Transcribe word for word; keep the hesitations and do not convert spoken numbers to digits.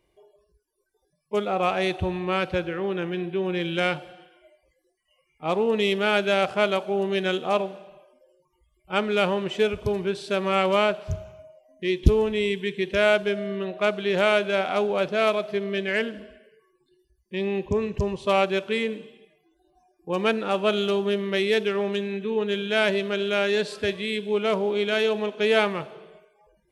قل أرأيتم ما تدعون من دون الله أروني ماذا خلقوا من الأرض أم لهم شرك في السماوات ائتوني بكتاب من قبل هذا أو أثارة من علم إن كنتم صادقين ومن أضل ممن يدعو من دون الله من لا يستجيب له إلى يوم القيامة